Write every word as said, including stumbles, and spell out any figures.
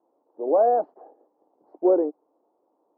The last splitting